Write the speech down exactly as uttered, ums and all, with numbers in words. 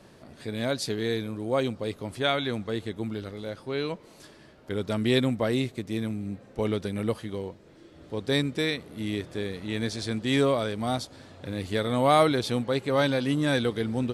En general se ve en Uruguay un país confiable, un país que cumple las reglas de juego, pero también un país que tiene un polo tecnológico potente y, este, y en ese sentido, además, energía renovable, o sea, un país que va en la línea de lo que el mundo